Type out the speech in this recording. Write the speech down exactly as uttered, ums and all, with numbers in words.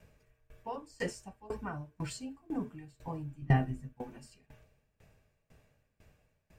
Ponce está formado por cinco núcleos o entidades de población.